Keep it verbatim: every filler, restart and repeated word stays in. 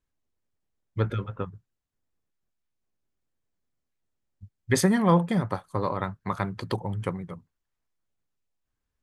Betul, betul. Biasanya lauknya apa kalau orang makan tutuk oncom itu?